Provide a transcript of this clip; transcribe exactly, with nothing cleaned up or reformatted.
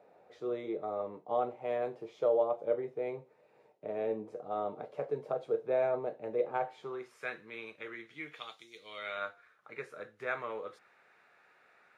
actually um, on hand to show off everything. And um, I kept in touch with them, and they actually sent me a review copy, or a, I guess a demo of